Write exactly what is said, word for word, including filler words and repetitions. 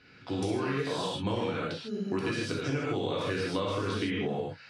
glorious moment where this is the pinnacle of his love for his people.